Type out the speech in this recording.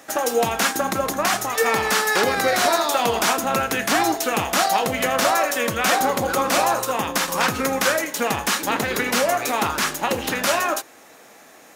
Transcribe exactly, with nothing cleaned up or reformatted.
So what? It's a blood rapper. When we come down, hotter than the future. And we are riding like a Coca-Cola. A true danger, a heavy worker. How she wants.